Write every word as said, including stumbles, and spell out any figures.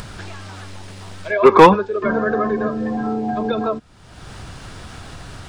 रुको। चलो चलो बैठो बैठो बैठो, कम कम कम।